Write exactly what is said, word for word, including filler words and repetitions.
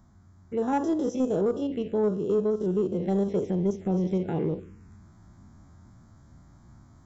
We are heartened to see that working people will be able to reap the benefits of this positive outlook.